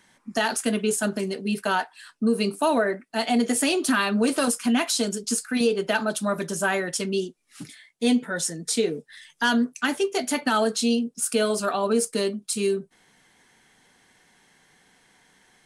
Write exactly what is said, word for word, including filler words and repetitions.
that's going to be something that we've got moving forward. And at the same time, with those connections, it just created that much more of a desire to meet in person too. Um, I think that technology skills are always good to